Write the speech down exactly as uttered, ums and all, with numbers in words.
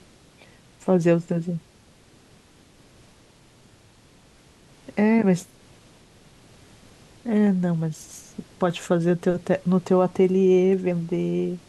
Fazer os desenhos. É, mas. É, não, mas pode fazer o teu te- no teu ateliê, vender.